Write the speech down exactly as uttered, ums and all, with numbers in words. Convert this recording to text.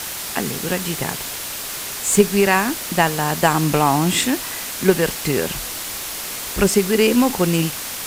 allegro agitato. Seguirà dalla Dame Blanche l'ouverture. Proseguiremo con il